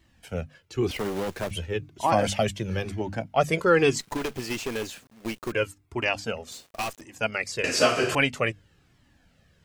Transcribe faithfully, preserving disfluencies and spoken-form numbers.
for two or three World Cups ahead as far I, as hosting the Men's World Cup? I think we're in as good a position as we could have put ourselves, after, if that makes sense. After twenty twenty